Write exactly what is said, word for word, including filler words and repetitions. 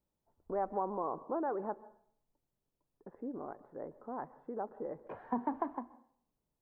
We have one more. Well, no, we have a few more, actually. Christ, she loves you.